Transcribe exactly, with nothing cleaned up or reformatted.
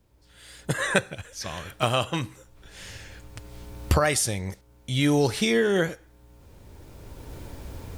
Solid. Um, pricing. You will hear